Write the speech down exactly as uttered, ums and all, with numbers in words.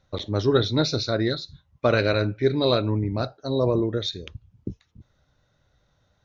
les mesures necessàries per a garantir-ne l'anonimat en la valoració.